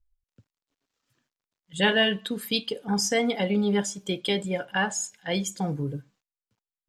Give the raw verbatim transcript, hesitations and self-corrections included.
Jalal Toufik enseigne à l'université Kadir Has à Istanbul.